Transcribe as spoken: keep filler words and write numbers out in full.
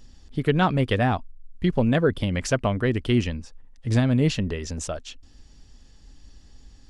He could not make it out. People never came except on great occasions, examination days and such.